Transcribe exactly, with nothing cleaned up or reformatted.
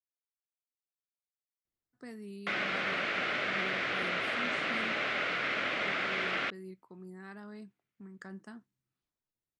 Pedir, podría podría pedir sushi o podría pedir comida árabe, me encanta.